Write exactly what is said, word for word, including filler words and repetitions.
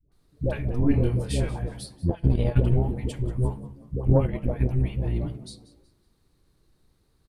Take the wind off the shoulders, happy he had a mortgage approval, worried by the repayments.